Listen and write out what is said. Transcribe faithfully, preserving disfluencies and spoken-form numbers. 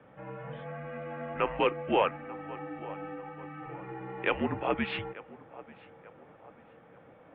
number one, এমন ভাবে শিক্ষা